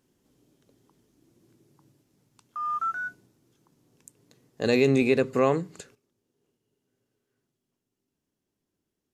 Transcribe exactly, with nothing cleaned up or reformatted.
And again we get a prompt.